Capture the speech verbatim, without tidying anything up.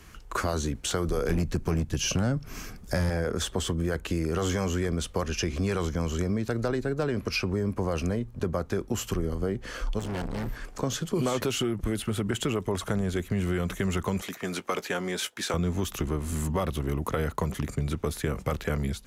quasi pseudoelity polityczne, e, sposób w jaki rozwiązujemy spory, czy ich nie rozwiązujemy i tak dalej, i tak dalej. My potrzebujemy poważnej debaty ustrojowej o zmianie konstytucji. No ale też powiedzmy sobie szczerze, Polska nie jest jakimś wyjątkiem, że konflikt między partiami jest wpisany w ustrój. W, w bardzo wielu krajach konflikt między partiami jest